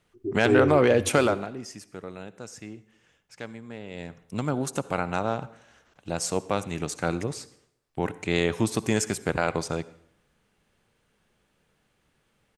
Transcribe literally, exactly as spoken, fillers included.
Mira, yo no había hecho el análisis, pero la neta sí. Es que a mí me, no me gusta para nada las sopas ni los caldos, porque justo tienes que esperar, o sea, de